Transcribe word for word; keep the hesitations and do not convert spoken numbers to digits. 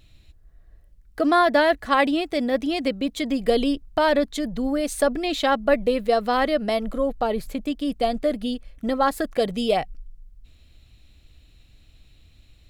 घुमाऽदार खाड़ियें ते नदियें दे बिच्च दी ग'ली भारत च दुए सभनें शा बड्डे व्यवहार्य मैंग्रोव पारिस्थितिकी तैंतर गी निवासत करदी ऐ।